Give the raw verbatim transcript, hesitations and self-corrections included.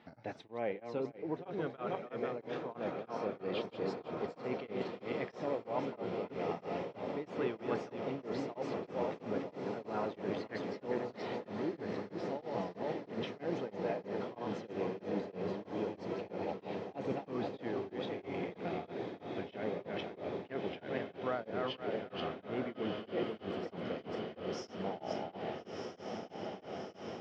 That's right. So right. we're talking about, about, about a chronic acetylation phase. It's taking an accelerometer, uh, basically what's in your cell wall that allows you to detect tilts and movement in the cell wall and translate that to a concept that uses wheels as opposed to a, uh, a giant, a mechanical giant. Right, right, right. Maybe we fit into something that's small.